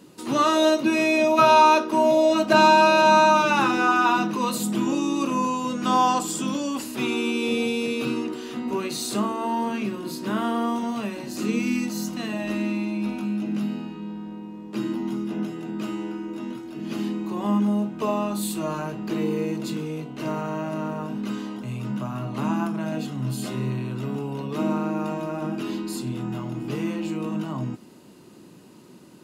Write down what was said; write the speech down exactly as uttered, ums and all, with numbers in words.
Quando eu acordar, costuro nosso fim, pois sonhos não existem. Como posso acreditar em palavras no celular, se não vejo, não